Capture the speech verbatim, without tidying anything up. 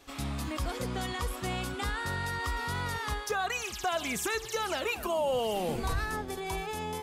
Me corto las venas. Charita Lisset Yanarico. Madre.